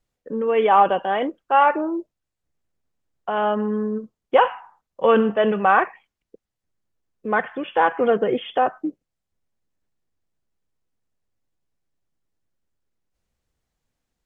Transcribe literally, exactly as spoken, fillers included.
nur Ja oder Nein Fragen. Ähm, ja, und wenn du magst, magst du starten oder soll ich starten?